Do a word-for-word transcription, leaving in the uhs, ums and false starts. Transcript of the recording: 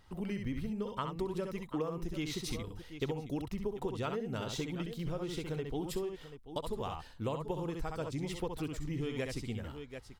গুলি বিভিন্ন আন্তর্জাতিক উড়ান থেকে এসেছিল এবং কর্তৃপক্ষ জানেন না সেগুলি কিভাবে সেখানে পৌঁছয় অথবা লটবহরে থাকা জিনিসপত্র চুরি হয়ে গেছে কিনা।